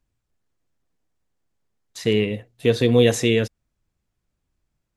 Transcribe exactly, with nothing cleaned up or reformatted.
Sí, yo soy muy así.